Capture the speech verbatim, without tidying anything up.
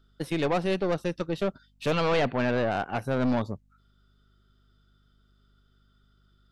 decirle, voy a hacer esto, voy a hacer esto que yo, yo no me voy a poner a, a hacer de mozo.